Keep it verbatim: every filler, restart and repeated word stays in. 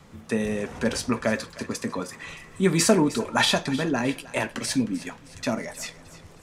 per sbloccare tutte queste cose. Io vi saluto, lasciate un bel like e al prossimo video. Ciao ragazzi.